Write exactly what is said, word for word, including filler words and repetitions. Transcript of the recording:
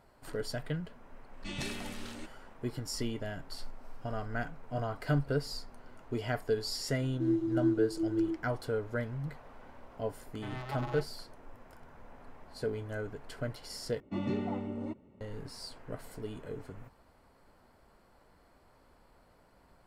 for a second, we can see that on our map, on our compass, we have those same numbers on the outer ring of the compass. So we know that twenty-six is roughly over